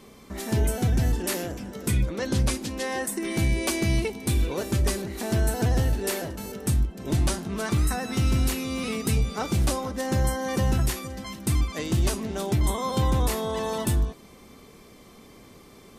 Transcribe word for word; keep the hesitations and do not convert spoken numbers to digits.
ما لقيت ناسي ود الحالة، ومهما حبيبي أخفى ودارة أيامنا وآه